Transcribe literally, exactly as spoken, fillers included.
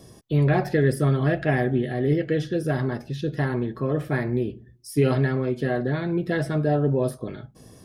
اینقدر که رسانه‌های غربی علیه قشر زحمتکش تعمیرکار و فنی سیاه‌نمایی کردن، میترسم در رو باز کنم.